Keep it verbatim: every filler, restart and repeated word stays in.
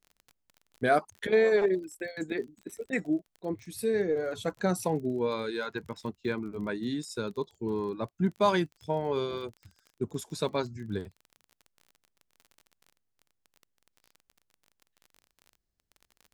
Mais après, c'est des, c'est des goûts. Comme tu sais, euh, chacun son goût. Euh, Il y a des personnes qui aiment le maïs, euh, d'autres, euh, la plupart, ils prennent euh, le couscous à base du blé.